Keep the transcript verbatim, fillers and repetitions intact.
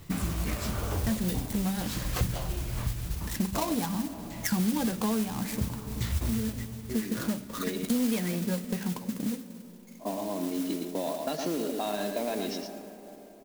那怎么怎么什么羔羊？沉默的羔羊是吧？就是很很经典的一个非常恐怖的。哦，没听过，但是呃，刚刚你